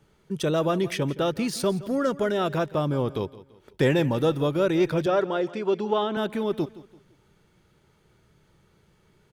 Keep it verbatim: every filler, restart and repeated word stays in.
ચલાવવાની ક્ષમતાથી સંપૂર્ણપણે આઘાત પામ્યો હતો. તેણે મદદ વગર એક હજાર માઈલથી વધુ વાહન હાંક્યું હતું.